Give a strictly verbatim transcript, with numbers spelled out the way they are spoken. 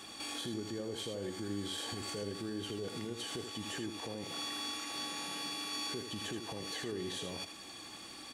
See what the other side agrees, if that agrees with it. And it's fifty-two point three, so